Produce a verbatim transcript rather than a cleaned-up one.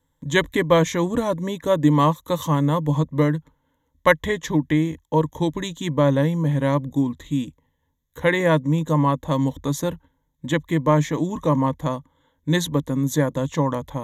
جبکہ باشعور آدمی کا دماغ کا خانہ بہت بڑ، پٹھے چھوٹے اور کھوپڑی کی بالائی محراب گول تھی۔ کھڑے آدمی کا ماتھا مختصر جبکہ باشعور کا ماتھا نسبتاً زیادہ چوڑا تھا۔